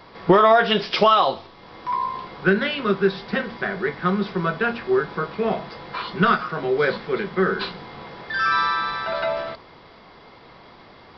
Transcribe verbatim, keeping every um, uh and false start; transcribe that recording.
Word origin's twelve. The name of this tent fabric comes from a Dutch word for cloth, not from a web-footed bird.